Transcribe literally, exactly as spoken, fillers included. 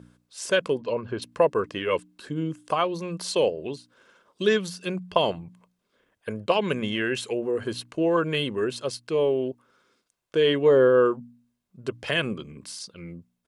settled on his property of two thousand souls, lives in pomp, and domineers over his poor neighbors as though they were dependents and